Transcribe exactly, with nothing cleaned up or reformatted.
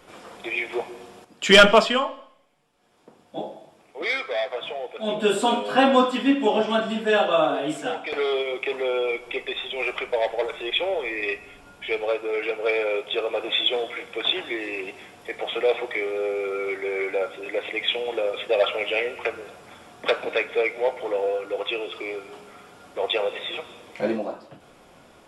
De vive voix. Tu es impatient? Oh. Oui, bah impatient. On te sent euh... très motivé pour rejoindre l'hiver, euh, Issa. Quelle, quelle, quelle décision j'ai prise par rapport à la sélection, et j'aimerais j'aimerais tirer ma décision au plus vite possible, et, et pour cela il faut que le, la, la sélection, la fédération algérienne prenne, prenne contact avec moi pour leur, leur dire ce que leur dire ma décision. Allez mon rat.